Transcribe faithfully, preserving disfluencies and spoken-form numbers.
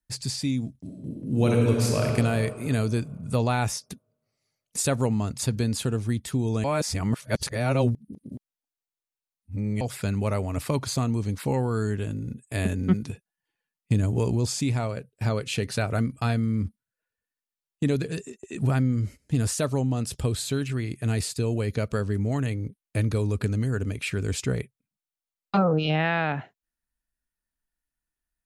to see what it looks like. And I, you know, the the last several months have been sort of retooling and what I want to focus on moving forward, and and you know, we'll we'll see how it how it shakes out. I'm I'm you know I'm you know several months post surgery, and I still wake up every morning and go look in the mirror to make sure they're straight. Oh yeah.